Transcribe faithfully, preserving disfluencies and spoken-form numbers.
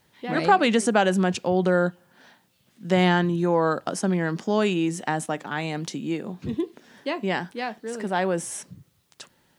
Yeah. We're right? probably just about as much older than your some of your employees as like I am to you. Mm-hmm. Yeah. Yeah. Yeah, really. Because I was